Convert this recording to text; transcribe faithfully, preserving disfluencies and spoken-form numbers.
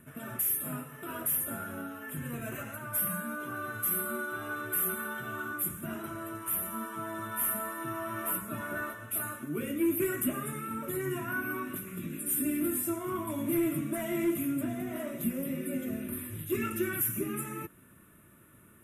When you feel down and out, sing a song and it'll make you happy. You just got